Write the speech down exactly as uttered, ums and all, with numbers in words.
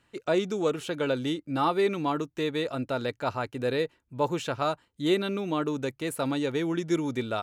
ಐದು ವರುಷಗಳಲ್ಲಿ ನಾವೇನು ಮಾಡುತ್ತೇವೆ ಅಂತ ಲೆಕ್ಕ ಹಾಕಿದರೆ ಬಹುಶಃ ಏನನ್ನೂ ಮಾಡುವುದಕ್ಕೆ ಸಮಯವೇ ಉಳಿದಿರುವುದಿಲ್ಲ.